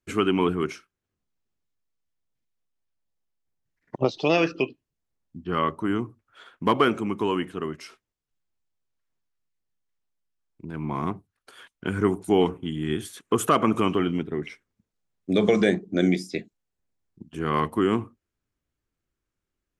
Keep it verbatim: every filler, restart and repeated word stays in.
Вадим Олегович. Антоневич тут. Дякую. Бабенко Микола Вікторович. Нема. Гривко є. Остапенко Анатолій Дмитрович. Добрий день, на місці. Дякую.